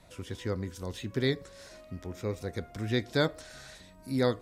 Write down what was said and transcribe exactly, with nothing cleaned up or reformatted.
Associació Amics del Xiprer, impulsors d'aquest projecte, i el